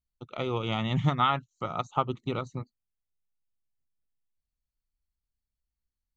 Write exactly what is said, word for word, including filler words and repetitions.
ايوه يعني انا عارف اصحابي كتير اصلا.